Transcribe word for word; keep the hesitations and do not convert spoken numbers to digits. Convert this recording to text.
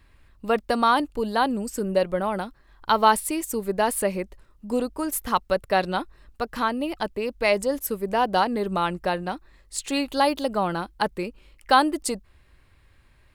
ਵਰਤਮਾਨ ਪੁਲਾਂ ਨੂੰ ਸੁੰਦਰ ਬਣਾਉਣਾ, ਆਵਾਸੀ ਸੁਵਿਧਾ ਸਹਿਤ ਗੁਰੂਕੁਲ ਸਥਾਪਤ ਕਰਨਾ, ਪਖਾਨੇ ਅਤੇ ਪੇਯਜਲ ਸੁਵਿਧਾ ਦਾ ਨਿਰਮਾਣ ਕਰਨਾ, ਸਟਰੀਟ ਲਾਈਟ ਲਗਾਉਣਾ ਅਤੇ ਕੰਧ ਚਿੱਤ